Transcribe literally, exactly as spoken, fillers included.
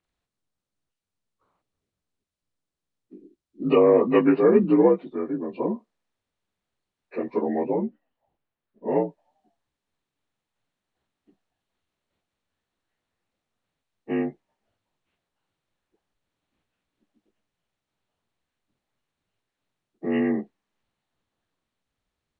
ده ده بيتعرض دلوقتي تقريبا صح؟ كان في رمضان. اه. مم. مم.